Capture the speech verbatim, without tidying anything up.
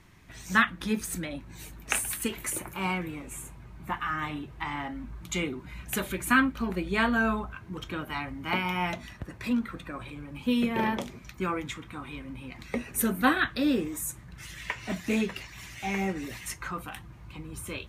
that gives me six areas that I um, do. So for example, the yellow would go there and there, the pink would go here and here, the orange would go here and here. So that is a big area to cover, can you see?